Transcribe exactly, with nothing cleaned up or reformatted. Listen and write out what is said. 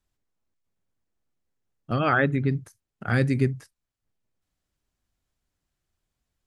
اه عادي جدا، عادي جدا.